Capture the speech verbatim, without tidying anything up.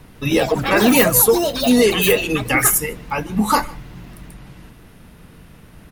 Podía comprar lienzo y debía limitarse a dibujar.